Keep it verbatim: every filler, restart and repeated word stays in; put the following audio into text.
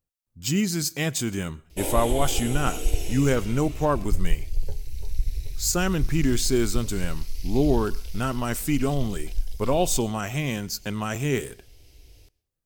Jesus answered him, If I wash you not, you have no part with me. Simon Peter says unto him, Lord, not my feet only, but also my hands and my head.